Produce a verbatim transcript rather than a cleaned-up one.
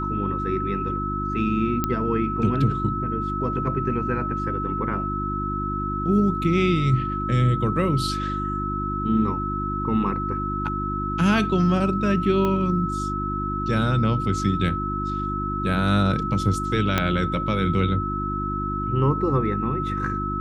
como no seguir viéndolo. Sí, ya voy como en los cuatro capítulos de la tercera temporada. Ok, eh, ¿con Rose? No, con Marta. Ah, con Marta Jones. Ya, no, pues sí, ya. Ya pasaste la, la etapa del duelo. No, todavía no, ya.